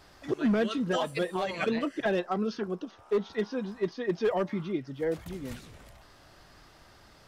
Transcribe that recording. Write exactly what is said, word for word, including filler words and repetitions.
Like, mentioned that, but like I looked at it, I'm just like, what the? F it's it's a it's a, it's an R P G. It's a J R P G game.